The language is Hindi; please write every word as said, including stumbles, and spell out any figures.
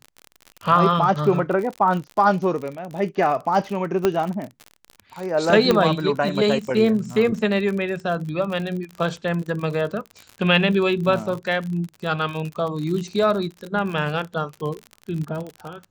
हाँ भाई हाँ पांच हाँ हाँ। किलोमीटर के पांच पांच सौ रुपए में भाई, क्या पांच किलोमीटर तो जाना है भाई, अलग सही है ही भाई, वहां पे ये लुटाई यही मचाई पड़ी सेम है। हाँ सेम सिनेरियो मेरे साथ भी हुआ। मैंने भी फर्स्ट टाइम जब मैं गया था तो मैंने भी वही बस हाँ और कैब क्या नाम है उनका यूज किया, और इतना महंगा ट्रांसपोर्ट इनका वो था।